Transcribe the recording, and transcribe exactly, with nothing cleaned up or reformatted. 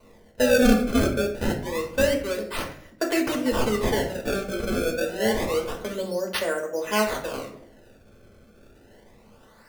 Very good. But they did receive certain benefits from the more charitable house.